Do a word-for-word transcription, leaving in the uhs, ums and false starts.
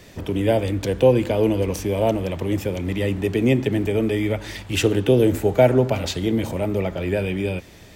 Oportunidades entre todos y cada uno de los ciudadanos de la provincia de Almería, independientemente de dónde viva, y sobre todo enfocarlo para seguir mejorando la calidad de vida.